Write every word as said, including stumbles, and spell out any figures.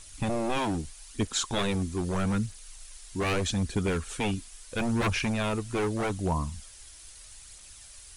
"Hello!" exclaimed the women, rising to their feet and rushing out of their wigwam.